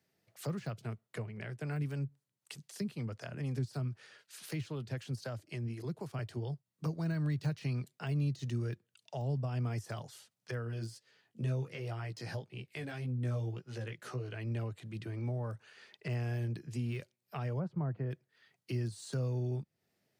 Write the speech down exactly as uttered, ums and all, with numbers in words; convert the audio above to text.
Photoshop's not going there. They're not even thinking about that. I mean, there's some facial detection stuff in the Liquify tool, but when I'm retouching, I need to do it all by myself. There is no A I to help me, and I know that it could. I know it could be doing more. And the iOS market is so